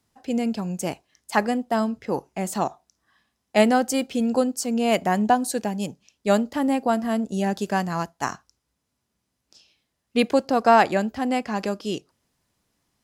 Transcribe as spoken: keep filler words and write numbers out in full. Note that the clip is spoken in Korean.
피는 경제, 작은 따옴표에서 에너지 빈곤층의 난방수단인 연탄에 관한 이야기가 나왔다. 리포터가 연탄의 가격이